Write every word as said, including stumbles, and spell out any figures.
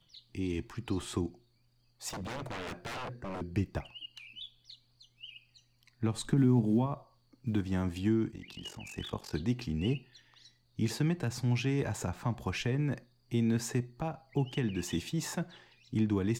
est plutôt sot, si bien qu'on l'appelle le bêta. Lorsque le roi devient vieux et qu'il sent ses forces décliner, il se met à songer à sa fin prochaine et ne sait pas auquel de ses fils il doit laisser